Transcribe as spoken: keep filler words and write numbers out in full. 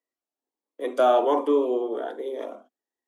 انت برضو يعني